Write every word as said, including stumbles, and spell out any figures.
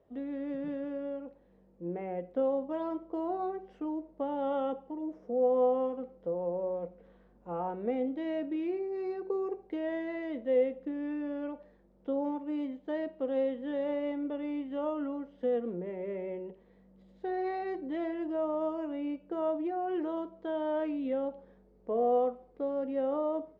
dur, metto branco pa pro fortor, amen de bigur che de cur, ton rise presembri solus sermen, se del gorico violo taglio, portorio